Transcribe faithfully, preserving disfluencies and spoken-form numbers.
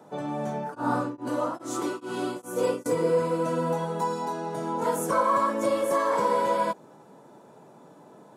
Come, Lord Jesus, das Wort dieser